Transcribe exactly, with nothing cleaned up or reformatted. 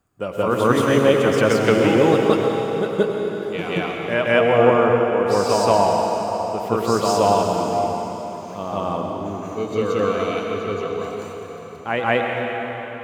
The first, first remake of Jessica Biel? yeah. yeah. And, or, or, or Saw. The first, first Saw movie. Um, those, those are, uh, those are rough. I... I